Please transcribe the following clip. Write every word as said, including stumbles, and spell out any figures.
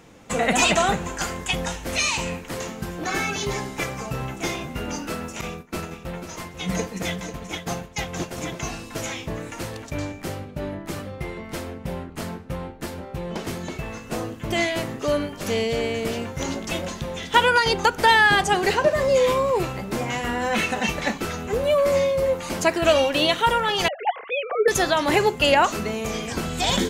한번. 꿈틀꿈틀 하루랑이 떴다. 자, 우리 하루랑이요. 안녕. 안녕. 자, 그럼 우리 하루랑이랑 제조 한번 해볼게요. 네.